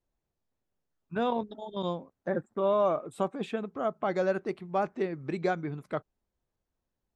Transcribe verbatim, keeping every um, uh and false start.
Não, não, não, não. É só, só fechando pra, pra galera ter que bater, brigar mesmo, não ficar.